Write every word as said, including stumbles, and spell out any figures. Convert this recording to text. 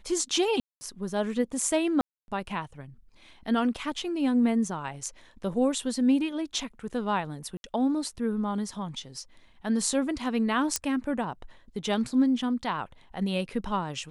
"'Tis James," was uttered at the same moment by Catherine, and on catching the young men's eyes, the horse was immediately checked with a violence which almost threw him on his haunches, and the servant having now scampered up, the gentleman jumped out, and the equipage was